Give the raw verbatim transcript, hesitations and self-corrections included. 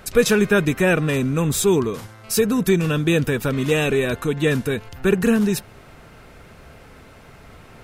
Specialità di carne e non solo. Seduto in un ambiente familiare e accogliente per grandi